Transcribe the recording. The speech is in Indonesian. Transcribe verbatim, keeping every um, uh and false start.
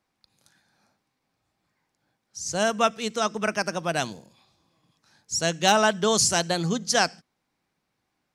Sebab itu aku berkata kepadamu, segala dosa dan hujat